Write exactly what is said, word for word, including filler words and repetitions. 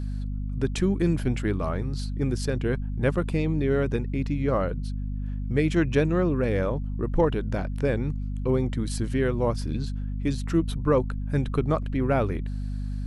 The two infantry lines in the center never came nearer than eighty yards. Major General Reille reported that then, owing to severe losses, his troops broke and could not be rallied.